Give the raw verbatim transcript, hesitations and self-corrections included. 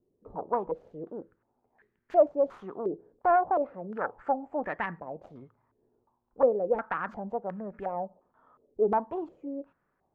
口味的食物。这些食物都会含有丰富的蛋白质。为了要达成这个目标，我们必须